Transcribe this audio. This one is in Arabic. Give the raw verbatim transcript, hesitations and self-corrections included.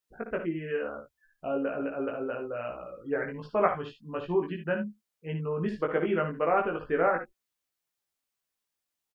حتى في ال ال ال ال ال يعني مصطلح مش مشهور جدا انه نسبه كبيره من براءات الاختراع